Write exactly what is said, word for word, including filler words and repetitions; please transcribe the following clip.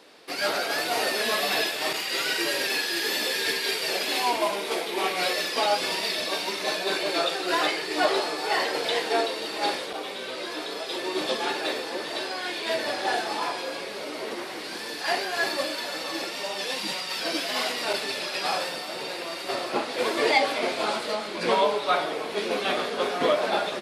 No, tak.